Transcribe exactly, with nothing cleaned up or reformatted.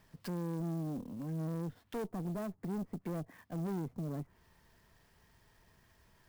то что тогда, в принципе, выяснилось?